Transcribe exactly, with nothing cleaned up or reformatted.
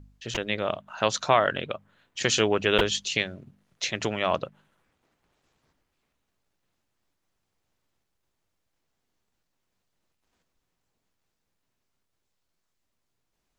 就是那个 health care 那个，确实我觉得是挺挺重要的。